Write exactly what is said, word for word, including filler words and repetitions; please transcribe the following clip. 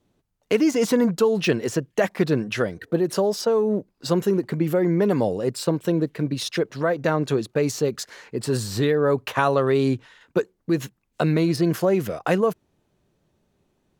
It is, it's an indulgent, it's a decadent drink, but it's also something that can be very minimal. It's something that can be stripped right down to its basics. It's a zero calorie, but with amazing flavor. I love